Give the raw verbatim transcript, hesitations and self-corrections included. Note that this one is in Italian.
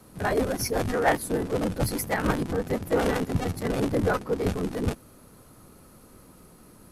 privacy attraverso l'evoluto sistema di protezione anti-tracciamento e blocco dei contenuti.